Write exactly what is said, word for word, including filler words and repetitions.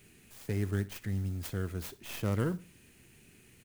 favorite streaming service, Shudder.